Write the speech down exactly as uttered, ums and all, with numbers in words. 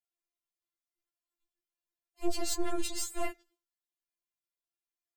I just noticed that